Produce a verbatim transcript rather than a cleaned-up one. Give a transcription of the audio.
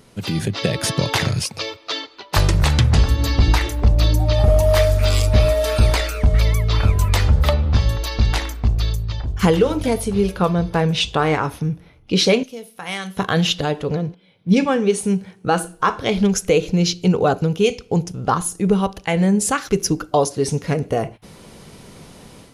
David Becks Podcast. Hallo und herzlich willkommen beim Steueraffen. Geschenke, Feiern, Veranstaltungen. Wir wollen wissen, was abrechnungstechnisch in Ordnung geht und was überhaupt einen Sachbezug auslösen könnte.